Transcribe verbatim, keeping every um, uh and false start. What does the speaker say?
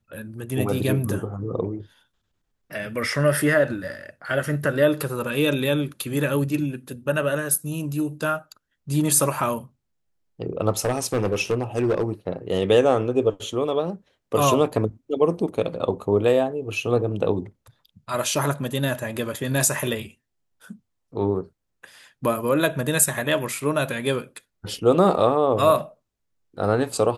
المدينة دي ومدريد برضه جامدة. حلوة أوي. آه، برشلونة فيها ال- عارف انت اللي هي الكاتدرائية اللي هي الكبيرة قوي دي اللي بتتبنى بقالها سنين دي وبتاع. دي نفسي اروحها قوي. أيوة، أنا بصراحة أسمع إن برشلونة حلوة أوي ك... يعني بعيدا عن نادي برشلونة بقى، برشلونة اه، كمدينة برضه ك... أو كولاية، يعني برشلونة جامدة أوي. ارشح لك مدينة هتعجبك لانها ساحلية. و- ب- بقول لك مدينة ساحلية، برشلونة هتعجبك. برشلونة آه. اه. أنا نفسي أروح